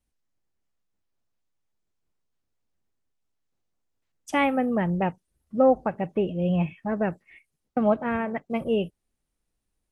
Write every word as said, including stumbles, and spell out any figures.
ใช่มันเหมือนแบบโลกปกติเลยไงว่าแบบสมมติอ่านางเอก